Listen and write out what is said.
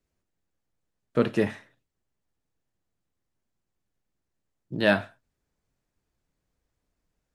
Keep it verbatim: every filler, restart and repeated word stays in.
¿Por qué? Ya.